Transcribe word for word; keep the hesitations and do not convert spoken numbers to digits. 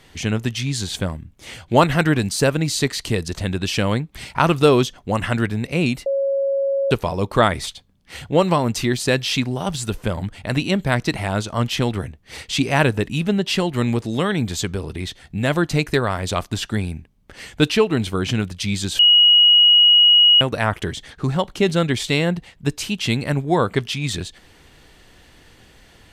of the Jesus film. one hundred seventy-six kids attended the showing. Out of those, one hundred eight to follow Christ. One volunteer said she loves the film and the impact it has on children. She added that even the children with learning disabilities never take their eyes off the screen. The children's version of the Jesus film actors who help kids understand the teaching and work of Jesus